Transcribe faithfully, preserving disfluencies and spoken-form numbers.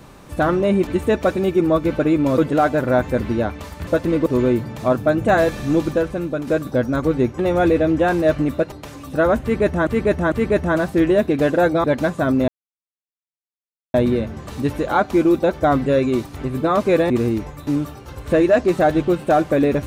सामने ही जिससे पत्नी की मौके पर ही मौत को जलाकर राख कर दिया। पत्नी को हो गई और पंचायत मुख दर्शन बनकर घटना को देखने वाले रमजान ने अपनी पत्नी श्रावस्ती के थाना के थाना के थाना सिरडिया के गडरा गांव घटना सामने आई है, जिससे आपकी रूह तक कांप जाएगी। इस गांव के रहने रही सईदा की शादी कुछ साल पहले